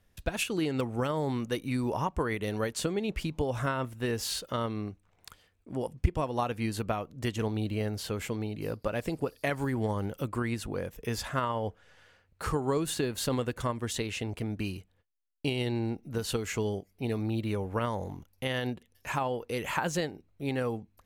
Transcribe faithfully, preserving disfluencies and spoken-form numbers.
especially in the realm that you operate in, right? So many people have this, um, well, people have a lot of views about digital media and social media, but I think what everyone agrees with is how corrosive some of the conversation can be in the social, you know, media realm, and how it hasn't, you know,